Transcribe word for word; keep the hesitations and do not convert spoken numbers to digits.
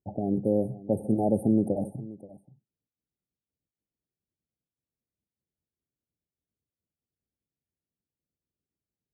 bastante cocinar en mi casa.